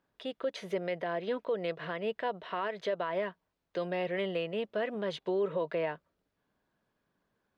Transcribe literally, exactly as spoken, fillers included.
कि कुछ जिम्मेदारियों को निभाने का भार जब आया तो मैं ऋण लेने पर मजबूर हो गया।